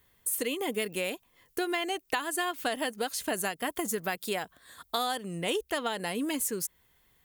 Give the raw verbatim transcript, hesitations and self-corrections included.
سری نگر گئے تو میں نے تازہ فرحت بخش فضا کا تجربہ کیا اور نئی توانائی محسوس کی۔